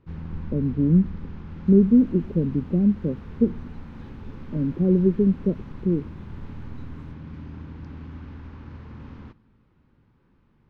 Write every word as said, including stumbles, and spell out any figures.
engines, maybe it can be done for fixed and television sets too.